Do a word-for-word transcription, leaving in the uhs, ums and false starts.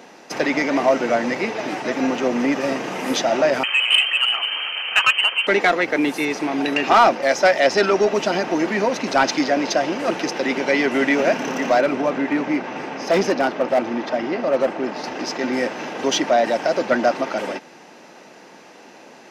इस तरीके के माहौल बिगाड़ने की, लेकिन मुझे उम्मीद है इंशाल्लाह यहाँ बड़ी कार्रवाई करनी चाहिए इस मामले में। हाँ, ऐसा ऐसे लोगों को चाहे कोई भी हो उसकी जांच की जानी चाहिए, और किस तरीके का ये वीडियो है क्योंकि वायरल हुआ वीडियो की सही से जांच पड़ताल होनी चाहिए, और अगर कोई इसके लिए दोषी पाया जाता है तो दंडात्मक कार्रवाई।